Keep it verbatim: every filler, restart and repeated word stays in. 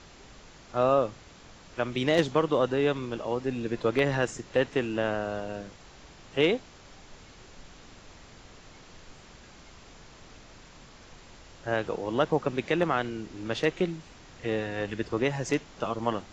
اه، كان بيناقش برضو قضية من القواضي اللي بتواجهها الستات ال ايه. آه والله هو كان بيتكلم عن المشاكل آه، اللي بتواجهها ست أرملة.